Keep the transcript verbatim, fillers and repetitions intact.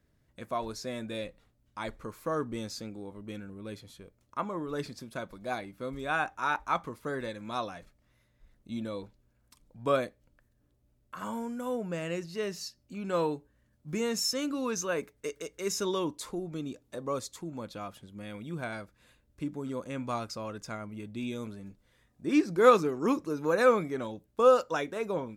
if I was saying that I prefer being single over being in a relationship. I'm a relationship type of guy, you feel me? I, I, I prefer that in my life, you know. But I don't know, man. It's just, you know, being single is like, it, it's a little too many, bro, it's too much options, man. When you have people in your inbox all the time, in your D Ms, and these girls are ruthless, but they don't get no fuck. Like, they gonna